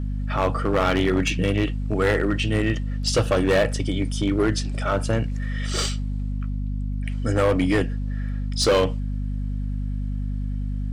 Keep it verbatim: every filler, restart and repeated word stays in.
how karate originated, where it originated, stuff like that, to get you keywords and content, and that would be good. So